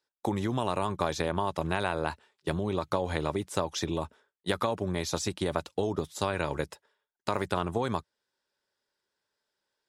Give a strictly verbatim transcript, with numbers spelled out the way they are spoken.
Kun Jumala rankaisee maata nälällä ja muilla kauheilla vitsauksilla ja kaupungeissa sikiävät oudot sairaudet, tarvitaan voima